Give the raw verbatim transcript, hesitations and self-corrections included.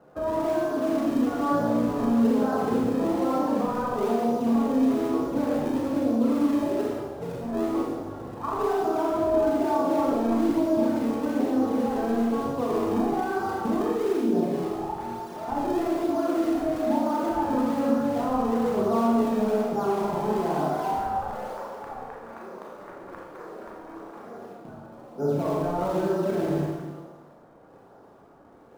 That's called God Over Your Dream.